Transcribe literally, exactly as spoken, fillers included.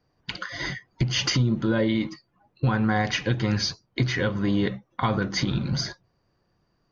Each team played one match against each of the other teams.